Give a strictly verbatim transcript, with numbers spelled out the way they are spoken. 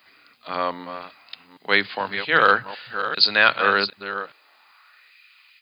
um, waveform here is an or there.